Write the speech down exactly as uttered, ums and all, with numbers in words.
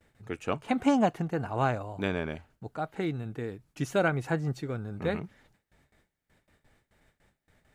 그렇죠. 캠페인 같은 데 나와요. 네네네. 뭐 카페에 있는데 뒷사람이 사진 찍었는데 음흠.